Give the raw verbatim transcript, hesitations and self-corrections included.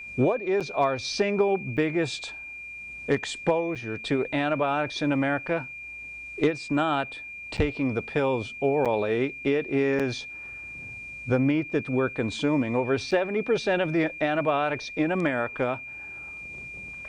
What is our single biggest exposure to antibiotics in America? It's not taking the pills orally, it is the meat that we're consuming. Over seventy percent of the antibiotics in America